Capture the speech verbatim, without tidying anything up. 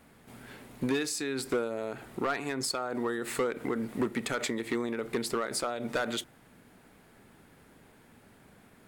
This is the right hand side where your foot would, would be touching if you lean it up against the right side. That just